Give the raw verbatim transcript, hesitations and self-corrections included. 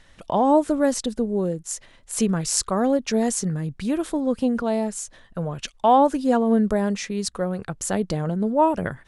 all the rest of the woods, see my scarlet dress and my beautiful looking glass, and watch all the yellow and brown trees growing upside down in the water.